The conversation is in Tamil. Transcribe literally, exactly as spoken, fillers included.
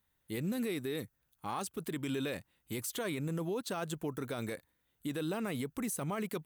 என்னங்க இது! ஆஸ்பத்திரி பில்லுல எக்ஸ்ட்ரா என்னென்னவோ சார்ஜ் போட்டிருக்காங்க, இதெல்லாம் நான் எப்படி சமாளிக்கப்